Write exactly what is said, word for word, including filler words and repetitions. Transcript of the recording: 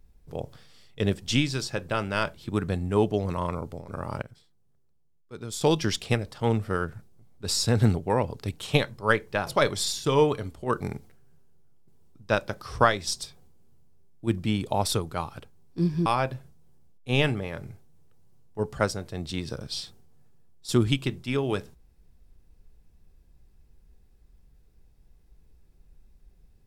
And if Jesus had done that, he would have been noble and honorable in our eyes. But those soldiers can't atone for the sin in the world. They can't break death. That's why it was so important that the Christ would be also God. Mm-hmm. God and man were present in Jesus. So he could deal with